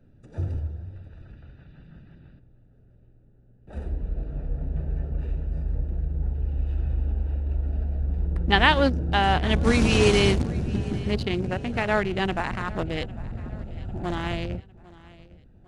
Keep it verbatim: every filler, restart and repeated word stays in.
Now that was uh, an abbreviated pitching, because I think I'd already done about half of it when I